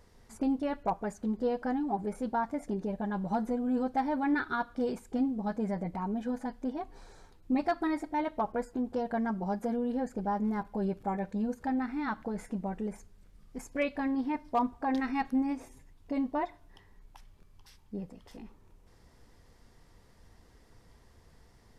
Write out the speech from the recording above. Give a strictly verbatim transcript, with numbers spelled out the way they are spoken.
Skin care, proper skin care करें। Obviously बात है, स्किन केयर करना बहुत ज़रूरी होता है, वरना आपकी स्किन बहुत ही ज़्यादा डैमेज हो सकती है। मेकअप करने से पहले प्रॉपर स्किन केयर करना बहुत ज़रूरी है। उसके बाद में आपको ये प्रोडक्ट यूज़ करना है। आपको इसकी बॉटल स्प्रे करनी है, पंप करना है अपने स्किन पर। ये देखिए,